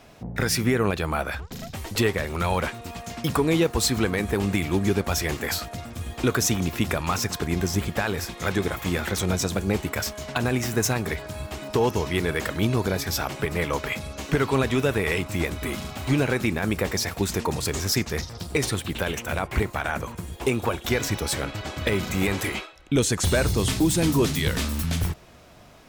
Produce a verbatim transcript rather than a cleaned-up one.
Recibieron la llamada. Llega en una hora. Y con ella posiblemente un diluvio de pacientes. Lo que significa más expedientes digitales, radiografías, resonancias magnéticas, análisis de sangre. Todo viene de camino gracias a Penélope. Pero con la ayuda de A T and T y una red dinámica que se ajuste como se necesite, este hospital estará preparado en cualquier situación. A T and T. Los expertos usan Goodyear.